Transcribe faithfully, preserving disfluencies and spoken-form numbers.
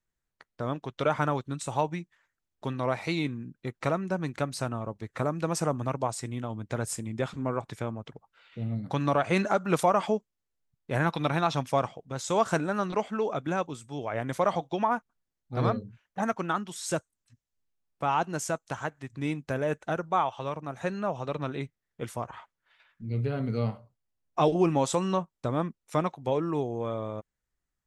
تمام. كنت رايح انا واتنين صحابي. كنا رايحين، الكلام ده من كام سنه يا رب، الكلام ده مثلا من اربع سنين او من ثلاث سنين، دي اخر مره رحت فيها مطروح. تمام. كنا رايحين قبل فرحه. يعني احنا كنا رايحين عشان فرحه، بس هو خلانا نروح له قبلها باسبوع، يعني فرحه الجمعه. تمام. ايوه. احنا كنا عنده السبت. فقعدنا السبت حد اتنين تلات اربع، وحضرنا الحنه وحضرنا الايه، الفرح. ده جامد اه. اول ما وصلنا، تمام، فانا كنت بقول له